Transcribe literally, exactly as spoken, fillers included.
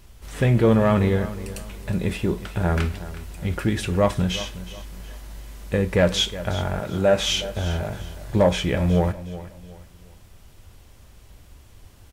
thing going around here, and if you um, increase the roughness, it gets uh, less uh, glossy and more